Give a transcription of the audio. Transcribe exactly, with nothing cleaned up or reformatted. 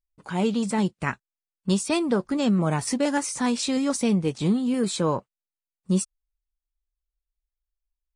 返り咲いた。にせんろくねんもラスベガス最終予選で準優勝。